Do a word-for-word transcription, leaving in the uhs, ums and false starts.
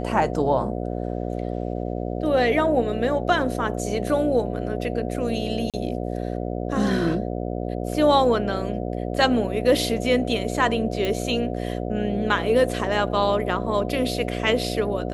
太多，对，让我们没有办法集中我们的这个注意力啊。嗯、希望我能在某一个时间点下定决心，嗯，买一个材料包，然后正式开始我的